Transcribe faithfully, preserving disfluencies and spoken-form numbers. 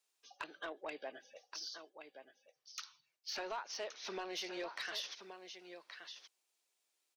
and outweigh benefits. And outweigh benefits. So that's it for managing so your cash. For managing your cash.